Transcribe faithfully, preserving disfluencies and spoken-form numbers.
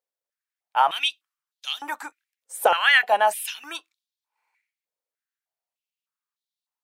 甘み、弾力、爽やかな酸味。